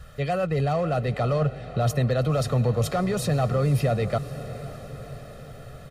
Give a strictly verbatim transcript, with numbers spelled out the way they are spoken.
Llegada de la ola de calor, las temperaturas con pocos cambios en la provincia de Cádiz.